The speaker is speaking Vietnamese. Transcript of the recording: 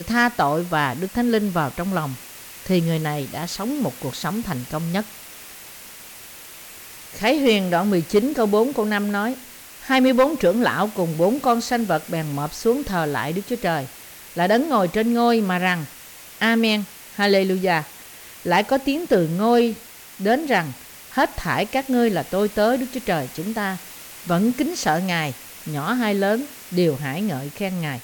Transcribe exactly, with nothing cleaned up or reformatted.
tha tội và Đức Thánh Linh vào trong lòng, thì người này đã sống một cuộc sống thành công nhất. Khải Huyền đoạn mười chín câu bốn câu năm nói: hai mươi bốn trưởng lão cùng bốn con sanh vật bèn mọp xuống thờ lại Đức Chúa Trời là đấng ngồi trên ngôi mà rằng: Amen, Hallelujah. Lại có tiếng từ ngôi đến rằng: hết thảy các ngươi là tôi tớ Đức Chúa Trời chúng ta, vẫn kính sợ Ngài, nhỏ hay lớn đều hãi ngợi khen Ngài.